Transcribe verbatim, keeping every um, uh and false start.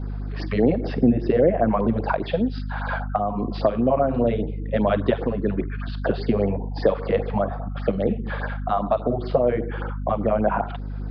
experience in this area and my limitations. Um, so not only am I definitely going to be pursuing self-care for, my, for me, um, but also I'm going to have to